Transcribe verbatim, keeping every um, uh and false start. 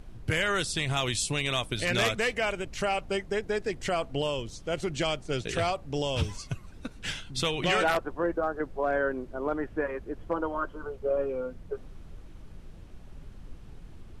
embarrassing how he's swinging off his and nuts. And they, they got it that Trout, they, they, they think Trout blows. That's what John says. Trout blows. So you're Trout's a pretty darn good player, and, and let me say, it, it's fun to watch every day. Uh,